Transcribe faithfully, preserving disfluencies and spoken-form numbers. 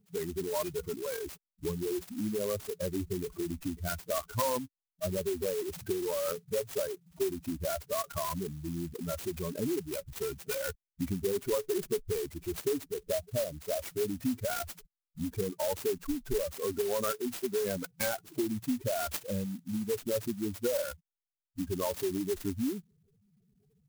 things in a lot of different ways. One way is to email us at everything at forty-two cast dot com. Another way is to go to our website, forty-two cast dot com, and leave a message on any of the episodes there. You can go to our Facebook page, which is facebook dot com slash forty-two cast. You can also tweet to us or go on our Instagram at forty-two cast and leave us messages there. You can also leave us reviews.